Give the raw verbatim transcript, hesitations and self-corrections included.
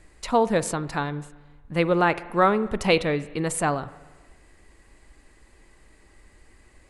told her sometimes they were like growing potatoes in a cellar.